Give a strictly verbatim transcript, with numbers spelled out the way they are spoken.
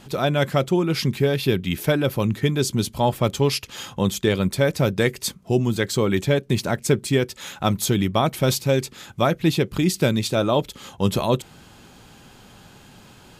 einer katholischen Kirche, die Fälle von Kindesmissbrauch vertuscht und deren Täter deckt, Homosexualität nicht akzeptiert, am Zölibat festhält, weibliche Priester nicht erlaubt und Auto